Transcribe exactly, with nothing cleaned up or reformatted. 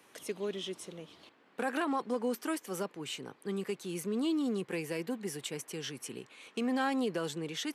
категорий жителей. Программа благоустройства запущена, но никакие изменения не произойдут без участия жителей. Именно они должны решить,